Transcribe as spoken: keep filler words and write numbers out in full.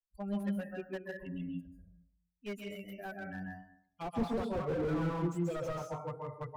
Cum este perspectiva feministă? Este extraordinară. A fost o soartă de la un